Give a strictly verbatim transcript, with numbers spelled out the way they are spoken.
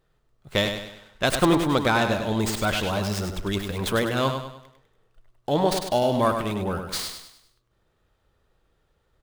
Okay? That's coming from a guy that only specializes in three things right now. Almost all marketing works.